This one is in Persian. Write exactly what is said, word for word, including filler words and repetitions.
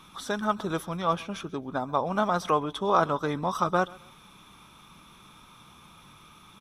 حسین هم تلفنی آشنا شده بودم و اونم از رابطه و علاقه ما خبر